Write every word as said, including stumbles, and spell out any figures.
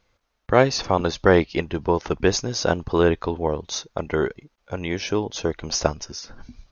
Price found his break into both the business and political worlds under unusual circumstances.